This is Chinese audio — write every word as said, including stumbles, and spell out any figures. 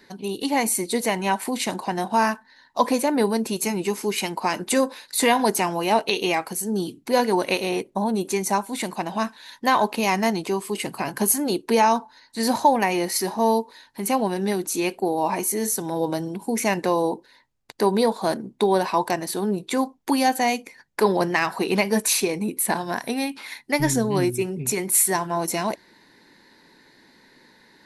你一开始就讲你要付全款的话，OK，这样没有问题，这样你就付全款。就虽然我讲我要 A A 啊，可是你不要给我 A A，然后你坚持要付全款的话，那 OK 啊，那你就付全款。可是你不要就是后来的时候，很像我们没有结果，还是什么，我们互相都都没有很多的好感的时候，你就不要再跟我拿回那个钱，你知道吗？因为那个时候嗯我已经嗯嗯。坚持了嘛，我讲要